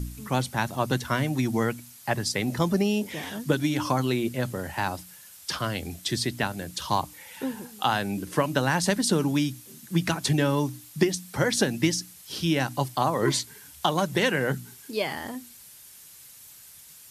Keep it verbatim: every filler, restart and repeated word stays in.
cross paths all the time. We work at the same company, yeah. but we hardly ever have time to sit down and talk. Mm-hmm. And from the last episode, we we got to know this person, this here of ours, a lot better. Yeah.